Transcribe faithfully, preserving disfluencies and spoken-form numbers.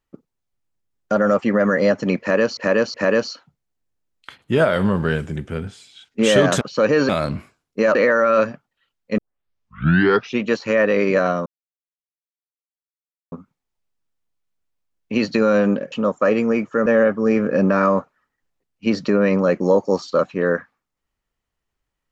I don't know if you remember Anthony Pettis. Pettis. Pettis. Yeah, I remember Anthony Pettis. Yeah. Showtime. So his yeah era, and he actually just had a. Um, he's doing National Fighting League from there, I believe, and now he's doing like local stuff here.